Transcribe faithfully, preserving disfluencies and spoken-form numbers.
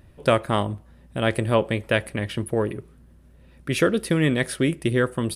dot com and I can help make that connection for you. Be sure to tune in next week to hear from